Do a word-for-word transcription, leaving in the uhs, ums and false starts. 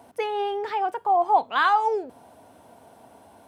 จริงใครเขาจะโกหกเล่า